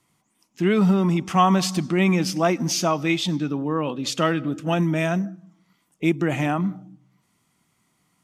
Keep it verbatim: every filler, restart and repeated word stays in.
through whom he promised to bring his light and salvation to the world. He started with one man, Abraham,